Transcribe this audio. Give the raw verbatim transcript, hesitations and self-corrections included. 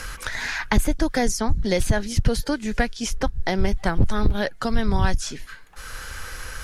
À cette occasion, les services postaux du Pakistan émettent un timbre commémoratif.